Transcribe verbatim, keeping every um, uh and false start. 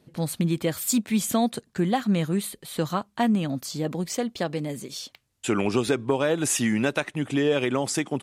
Réponse militaire si puissante que l'armée russe sera anéantie. À Bruxelles, Pierre Benazé. Selon Josep Borrell, si une attaque nucléaire est lancée contre